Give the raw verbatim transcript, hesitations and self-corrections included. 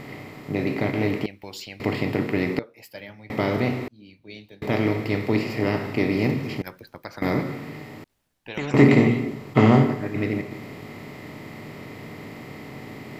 dedicarle el tiempo cien por ciento al proyecto, estaría muy padre y voy a intentarlo un tiempo y si se da, qué bien, y si no, pues no pasa nada. Pero fíjate que... Ajá. Dime, dime.